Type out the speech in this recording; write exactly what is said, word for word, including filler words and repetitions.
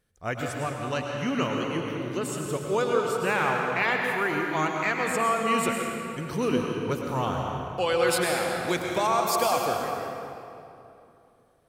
I just wanted to let you know that you can listen to Oilers Now ad-free on Amazon Music, included with Prime. Oilers Now with Bob Stauffer.